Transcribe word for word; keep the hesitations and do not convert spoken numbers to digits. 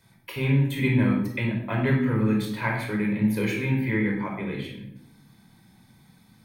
came to denote an underprivileged tax-ridden and socially inferior population.